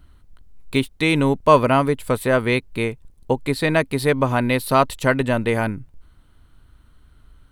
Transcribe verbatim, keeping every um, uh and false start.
ਕਿਸ਼ਤੀ ਨੂੰ ਭੰਵਰਾਂ ਵਿਚ ਫਸਿਆ ਵੇਖ ਕੇ ਉਹ ਕਿਸੇ ਨਾ ਕਿਸੇ ਬਹਾਨੇ ਸਾਥ ਛੱਡ ਜਾਂਦੇ ਹਨ.